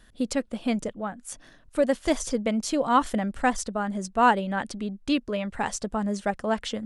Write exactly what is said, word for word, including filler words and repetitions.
He took the hint at once, for the fist had been too often impressed upon his body not to be deeply impressed upon his recollection.